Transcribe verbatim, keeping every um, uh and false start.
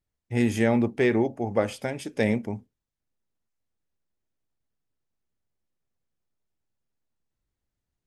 região do Peru por bastante tempo.